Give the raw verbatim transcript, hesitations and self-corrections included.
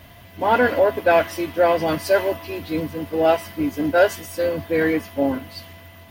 Modern orthodoxy draws on several teachings and philosophies and thus assumes various forms.